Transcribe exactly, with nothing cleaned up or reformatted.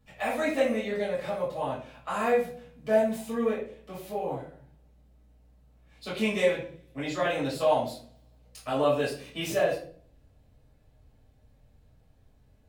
Everything that you're going to come upon, I've been through it before. So King David, when he's writing in the Psalms, I love this. He says,